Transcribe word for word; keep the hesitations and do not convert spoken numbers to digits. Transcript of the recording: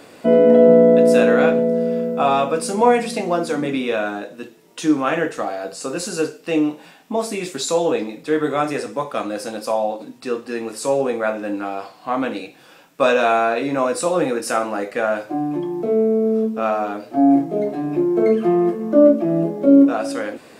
et cetera. Uh, but some more interesting ones are maybe uh, the two minor triads. So this is a thing mostly used for soloing. Jerry Bergonzi has a book on this, and it's all deal dealing with soloing rather than uh, harmony. But uh, you know, in soloing it would sound like uh, uh, uh, sorry.